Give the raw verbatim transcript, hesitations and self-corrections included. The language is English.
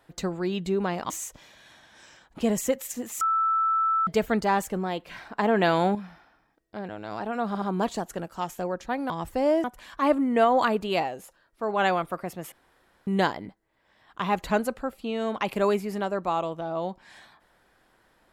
to redo my office, get a sit, sit, sit different desk, and like, I don't know. I don't know. I don't know how, how much that's going to cost though. We're trying the office. I have no ideas for what I want for Christmas. None. I have tons of perfume. I could always use another bottle though.